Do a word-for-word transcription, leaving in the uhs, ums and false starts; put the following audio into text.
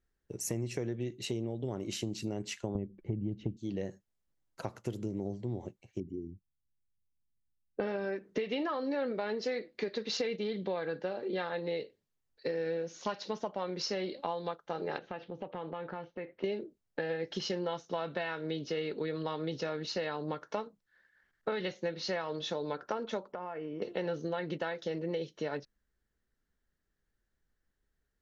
Senin hiç öyle bir şeyin oldu mu? Hani işin içinden çıkamayıp hediye çekiyle kaktırdığın oldu mu hediyeyi? Ee, dediğini anlıyorum. Bence kötü bir şey değil bu arada. Yani e, saçma sapan bir şey almaktan, yani saçma sapandan kastettiğim e, kişinin asla beğenmeyeceği, uyumlanmayacağı bir şey almaktan, öylesine bir şey almış olmaktan çok daha iyi. En azından gider kendine ihtiyacı.